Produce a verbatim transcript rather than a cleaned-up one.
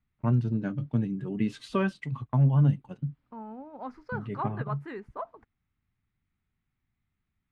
다른 데는 내가 몇 군데 있는데 우리 숙소에서 좀 가까운 거 하나 있거든. 어, 아, 숙소에 가까운데 여기가 맛집 있어?